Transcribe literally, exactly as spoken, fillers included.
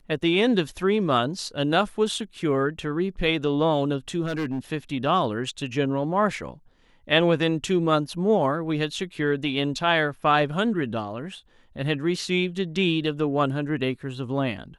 At the end of three months, enough was secured to repay the loan of two hundred fifty dollars to General Marshall, and within two months more we had secured the entire five hundred dollars and had received a deed of the one hundred acres of land.